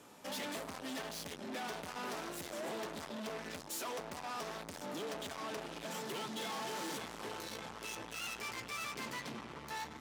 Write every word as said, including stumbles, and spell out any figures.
Shake your body and shake that ass. Oh, come on, so hard. Go, girl, go, girl.